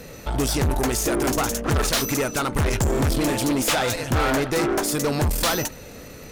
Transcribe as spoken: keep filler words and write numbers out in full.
Doze anos comecei a trampar, eu achava que queria estar na praia, umas minas de mini saia. Não é minha ideia, você deu uma falha.